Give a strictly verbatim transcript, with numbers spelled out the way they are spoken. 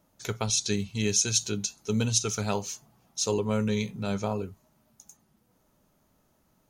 In this capacity he assisted the Minister for Health, Solomone Naivalu.